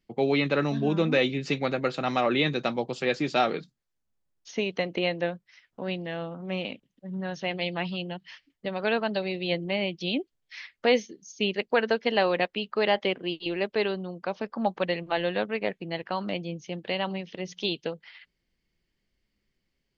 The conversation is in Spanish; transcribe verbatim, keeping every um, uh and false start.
Tampoco voy a entrar en un bus donde Ujú. hay cincuenta personas malolientes, tampoco soy así, ¿sabes? Sí, te entiendo. Uy, no, me, no sé, me imagino. Yo me acuerdo cuando viví en Medellín, pues sí recuerdo que la hora pico era terrible, pero nunca fue como por el mal olor, porque al final como Medellín siempre era muy fresquito.